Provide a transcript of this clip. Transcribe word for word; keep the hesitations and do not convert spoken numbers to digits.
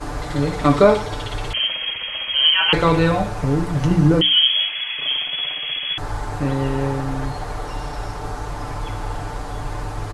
Oui. Encore. Accordéon. Oui. Vive la... Et...